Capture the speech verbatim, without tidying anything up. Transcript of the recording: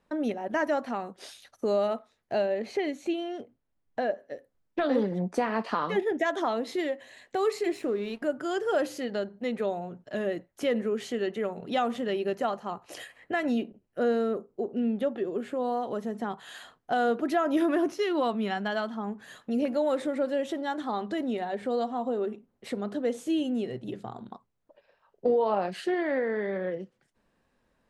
米兰大教堂和呃圣心呃呃呃圣家堂。圣圣家堂是都是属于一个哥特式的那种呃建筑式的这种样式的一个教堂。那你呃我你就比如说我想想，呃不知道你有没有去过米兰大教堂？你可以跟我说说，就是圣家堂对你来说的话，会有什么特别吸引你的地方吗？我是